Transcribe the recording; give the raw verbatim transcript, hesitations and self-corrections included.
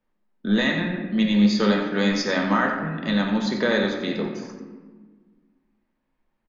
Lennon minimizó la influencia de Martin en la música de los Beatles.